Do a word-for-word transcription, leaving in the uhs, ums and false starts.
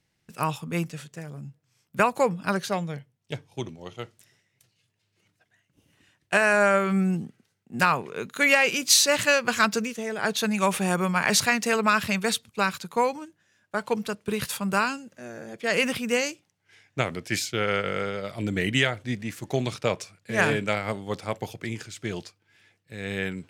het algemeen te vertellen. Welkom, Alexander. Ja, goedemorgen. Um, nou, kun jij iets zeggen? We gaan het er niet de hele uitzending over hebben, maar er schijnt helemaal geen wespenplaag te komen. Waar komt dat bericht vandaan? Uh, heb jij enig idee? Nou, dat is uh, aan de media, die, die verkondigt dat. Ja. En daar wordt happig op ingespeeld. En